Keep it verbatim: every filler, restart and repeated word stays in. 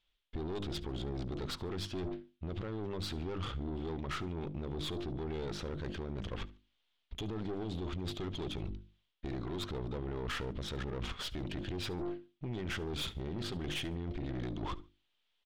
Пилот, используя избыток скорости, направил нос вверх и увел машину на высоты более сорока километров. Туда, где воздух не столь плотен. Перегрузка, вдавливавшая пассажиров в спинки кресел, уменьшилась, и они с облегчением перевели дух.